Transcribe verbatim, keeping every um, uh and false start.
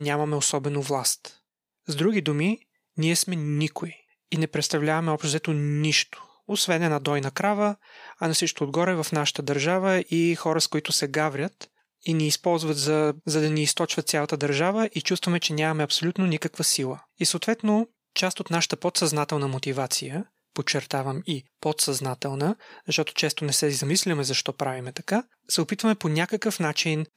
нямаме особено власт. С други думи, ние сме никой и не представляваме общо взето нищо, освен една дойна крава, а на всичко отгоре в нашата държава и хора, с които се гаврят и ни използват за, за да ни източват цялата държава и чувстваме, че нямаме абсолютно никаква сила. И съответно, част от нашата подсъзнателна мотивация, подчертавам и подсъзнателна, защото често не се замисляме защо правиме така, се опитваме по някакъв начин